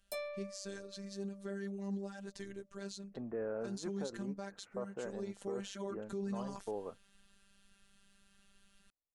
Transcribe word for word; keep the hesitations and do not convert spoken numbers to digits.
He says he's in a very warm latitude at present, and so he's come back spiritually for a short cooling off.